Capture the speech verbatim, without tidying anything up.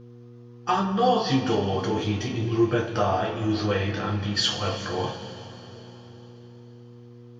Anodd yw dod o hyd i unrhyw beth da i'w ddweud am fis Chwefror.